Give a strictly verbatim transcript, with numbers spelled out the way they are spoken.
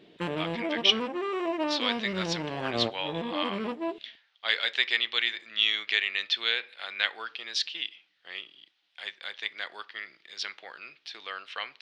uh, conviction. So I think that's important as well. Um, I, I think anybody that new getting into it, uh, networking is key, right? I, I think networking is important to learn from,